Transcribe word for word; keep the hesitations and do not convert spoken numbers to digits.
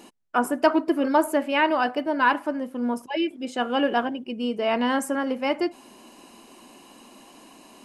اصل انت كنت في المصيف يعني، واكيد انا عارفه ان في المصايف بيشغلوا الاغاني الجديده. يعني انا السنه اللي فاتت